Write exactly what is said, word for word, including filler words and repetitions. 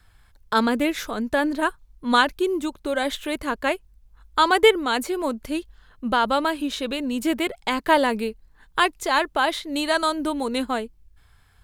আমাদের সন্তানরা মার্কিন যুক্তরাষ্ট্রে থাকায় আমাদের মাঝেমধ্যেই বাবা মা হিসেবে নিজেদের একা লাগে আর চারপাশ নিরানন্দ মনে হয়।